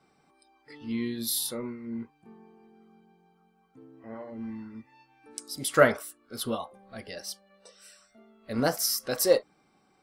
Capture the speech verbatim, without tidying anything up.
Could use some um, some strength as well, I guess. And that's that's it.